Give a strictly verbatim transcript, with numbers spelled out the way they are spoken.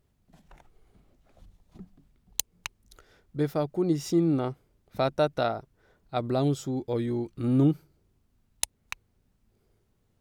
Befa kuni sinna fatata ablansu oyu nu